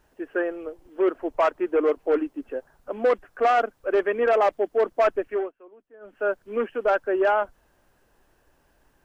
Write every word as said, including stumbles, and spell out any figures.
în vârful partidelor politice. În mod clar, revenirea la popor poate fi o soluție, însă nu știu dacă ea